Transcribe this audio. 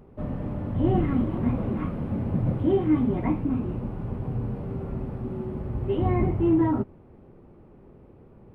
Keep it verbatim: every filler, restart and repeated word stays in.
京阪山科、京阪山科です。ジェイアール 線は